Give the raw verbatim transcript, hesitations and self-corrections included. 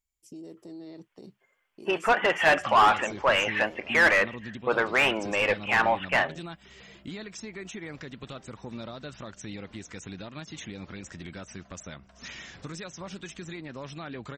He put his headcloth in place and secured it with a ring made of camel skin. И Алексей Гончаренко, депутат Верховной Рады от фракции Европейская солидарность и член украинской делегации в ПАСЕ. Друзья, с вашей точки зрения, должна ли Украина